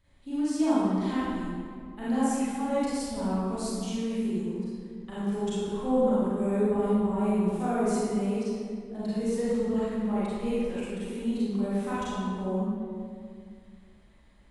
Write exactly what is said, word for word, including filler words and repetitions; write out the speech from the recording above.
He was young and happy, and as he followed his plough across the dewy field, and thought of the corn that would grow by and by in the furrows he made, and of his little black and white pig that would feed and grow fat on the corn,